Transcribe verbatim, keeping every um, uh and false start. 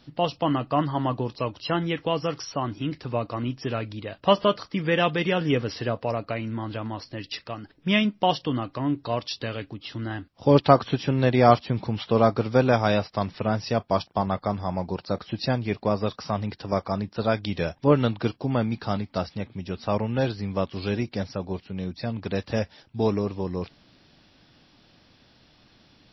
Պաշտպանական համագործակցության երկու հազար քսանհինգ թվականի ծրագիրը։ Փաստաթղթի վերաբերյալ ևս հրապարակային մանրամասներ չկան, միայն պաշտոնական կարճ տեղեկություն է։ Խորհրդակցությունների արդյունքում ստորագրվել է Հայաստան-Ֆրանսիա պաշտպանական համագործակցության երկու հազար քսանհինգ թվականի ծրագիրը, որն ընդգրկում է մի քանի տասնյակ միջոցառումներ զինված ուժերի կենսագործունեության գրեթե բոլոր ոլորտներում։